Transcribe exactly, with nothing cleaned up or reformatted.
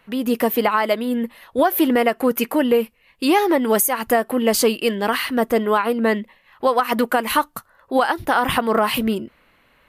بيدك في العالمين وفي الملكوت كله، يا من وسعت كل شيء رحمة وعلما، ووعدك الحق وأنت أرحم الراحمين.